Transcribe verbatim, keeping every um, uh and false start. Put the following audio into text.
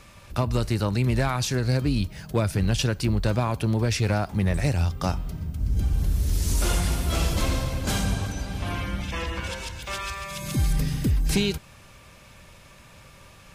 قبضة تنظيم داعش الإرهابي. وفي النشرة متابعة مباشرة من العراق. في